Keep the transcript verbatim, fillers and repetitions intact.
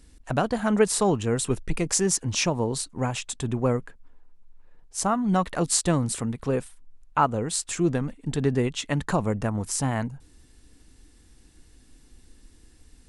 About a hundred soldiers with pickaxes and shovels rushed to the work. Some knocked out stones from the cliff, others threw them into the ditch and covered them with sand.